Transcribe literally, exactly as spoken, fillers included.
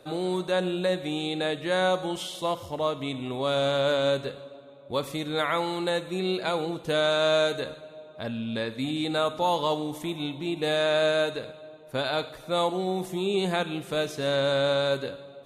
وثمود الذين جابوا الصخر بالواد وفرعون ذي الأوتاد الذين طغوا في البلاد فأكثروا فيها الفساد